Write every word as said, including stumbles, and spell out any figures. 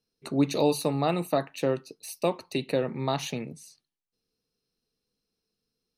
which also manufactured stock ticker machines.